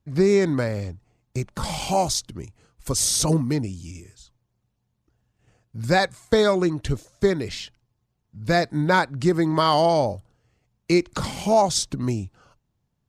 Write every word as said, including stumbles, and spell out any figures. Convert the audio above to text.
then, man, it cost me for so many years. That failing to finish, that not giving my all, it cost me